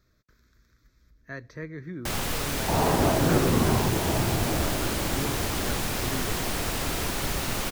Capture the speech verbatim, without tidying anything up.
Add Tiger Who.